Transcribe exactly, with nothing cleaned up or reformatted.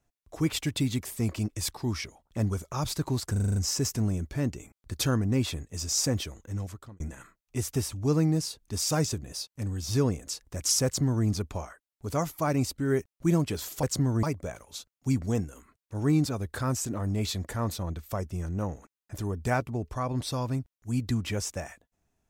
Quick strategic thinking is crucial, and with obstacles consistently impending, determination is essential in overcoming them. It's this willingness, decisiveness, and resilience that sets Marines apart. With our fighting spirit, we don't just fight Marine fight battles, we win them. Marines are the constant our nation counts on to fight the unknown, and through adaptable problem solving, we do just that.